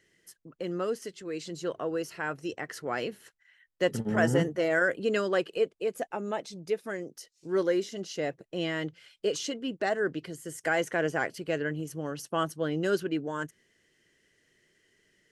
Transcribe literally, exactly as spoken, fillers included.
in most situations, you'll always have the ex-wife that's mm-hmm. present there, you know, like it, it's a much different relationship, and it should be better because this guy's got his act together and he's more responsible and he knows what he wants.